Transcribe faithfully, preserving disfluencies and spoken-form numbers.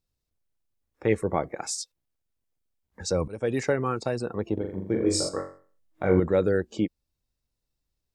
pay for podcasts. So, but if I do try to monetize it, I'm going to keep it completely separate. I would rather keep